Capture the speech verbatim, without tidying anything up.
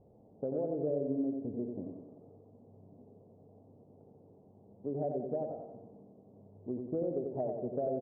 So what is our unique position? We have each other. We share this hope with those